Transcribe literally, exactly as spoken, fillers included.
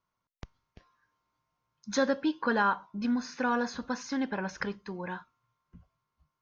Già da piccola dimostrò la sua passione per la scrittura.